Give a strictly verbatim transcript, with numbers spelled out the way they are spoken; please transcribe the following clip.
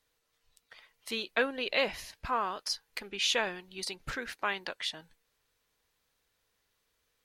The "only if" part can be shown using proof by induction.